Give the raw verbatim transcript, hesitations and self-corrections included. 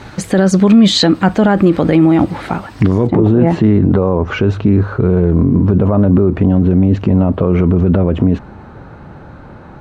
Jest teraz burmistrzem, a to radni podejmują uchwałę. W opozycji Dziękuję. do wszystkich wydawane były pieniądze miejskie na to, żeby wydawać miejskie.